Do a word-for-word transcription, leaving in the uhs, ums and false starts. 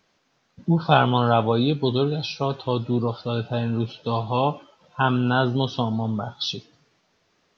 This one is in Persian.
او فرمانروایی بزرگش را تا دورافتادهترین روستاها هم نظم و سامان بخشید.